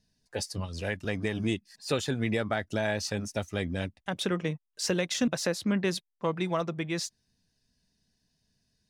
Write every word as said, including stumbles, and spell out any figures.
customers, right? Like there'll be social media backlash and stuff like that. Absolutely. Selection assessment is probably one of the biggest